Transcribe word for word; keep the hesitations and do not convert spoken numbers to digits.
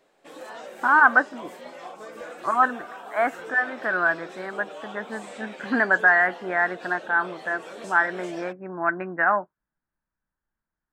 हाँ, बस और एक्स्ट्रा भी करवा देते हैं, बट जैसे जो तुमने बताया कि यार इतना काम होता है, तुम्हारे में ये है कि मॉर्निंग जाओ